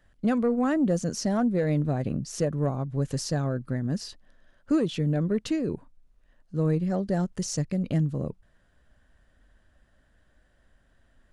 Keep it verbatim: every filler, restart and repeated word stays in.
"Number one doesn't sound very inviting," said Rob with a sour grimace. "Who is your number two?" Lloyd held out the second envelope.